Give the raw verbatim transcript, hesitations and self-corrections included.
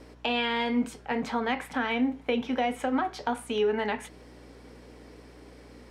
And until next time, thank you guys so much. I'll see you in the next